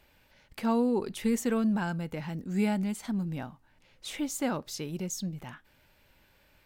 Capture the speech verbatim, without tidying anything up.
겨우 죄스러운 마음에 대한 위안을 삼으며 쉴 새 없이 일했습니다.